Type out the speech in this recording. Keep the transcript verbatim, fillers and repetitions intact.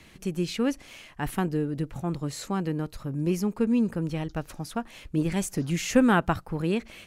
des choses afin de, de prendre soin de notre maison commune, comme dirait le pape François, mais il reste du chemin à parcourir.